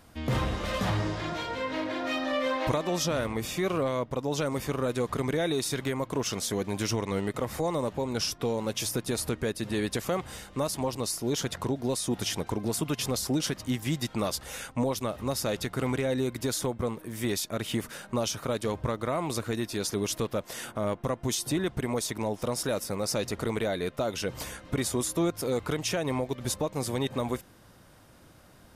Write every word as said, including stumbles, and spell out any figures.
Продолжаем эфир. Продолжаем эфир радио Крым Реалии. Сергей Макрушин сегодня дежурный у микрофона. Напомню, что на частоте сто пять и девять эф эм нас можно слышать круглосуточно. Круглосуточно слышать и видеть нас можно на сайте Крым Реалии, где собран весь архив наших радиопрограмм. Заходите, если вы что-то э, пропустили. Прямой сигнал трансляции на сайте Крым Реалии также присутствует. Крымчане могут бесплатно звонить нам в эфир